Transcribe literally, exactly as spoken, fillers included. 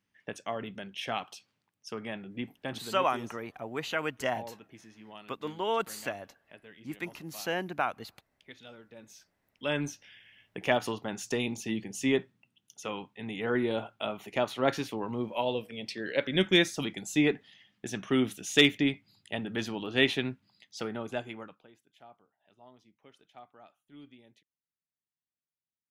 that's already been chopped. So again, the intention I'm so angry, I wish I were dead. All of the pieces you want but the Lord said, you've been concerned about this. Here's another dense lens. The capsule has been stained so you can see it. So in the area of the capsule rhexis, we'll remove all of the anterior epinucleus so we can see it. This improves the safety and the visualization, so we know exactly where to place the chopper. As long as you push the chopper out through the anterior